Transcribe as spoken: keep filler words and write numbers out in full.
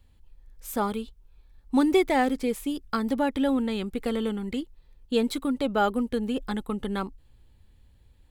Sorry, ముందే తయారుచేసి, అందుబాటులో ఉన్న ఎంపికలలో నుండి ఎంచుకుంటే బాగుంటుంది అనుకుంటున్నాం.